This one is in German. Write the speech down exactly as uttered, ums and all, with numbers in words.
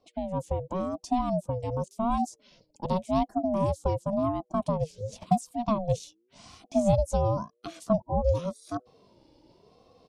später für Barty von Game of Thrones oder Draco Malfoy von Harry Potter. Ich weiß wieder nicht. Die sind so ach, von oben herab